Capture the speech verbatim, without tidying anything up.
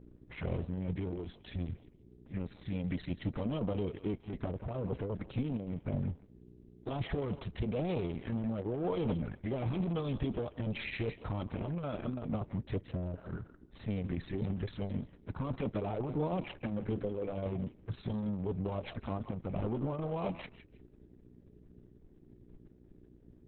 Charles' main idea was to, you know, C N B C two point oh, but it, it, it got acquired before it became anything. Flash forward to today, and I'm like, well, wait a minute. You got one hundred million people and shit content. I'm not, I'm not knocking TikTok or C N B C. I'm just saying the content that I would watch and the people that I assume would watch the content that I would want to watch